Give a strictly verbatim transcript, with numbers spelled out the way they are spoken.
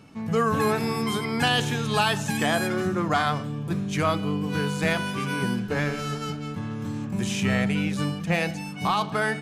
The ruins and ashes lie scattered around. The jungle is empty and bare. The shanties and tents all burnt